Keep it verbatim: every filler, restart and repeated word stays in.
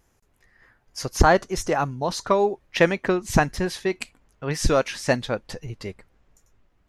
Zurzeit ist er am Moscow Chemical Scientific Research Center tätig.